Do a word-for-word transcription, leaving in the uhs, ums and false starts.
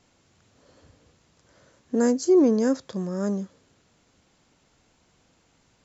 найди меня в тумане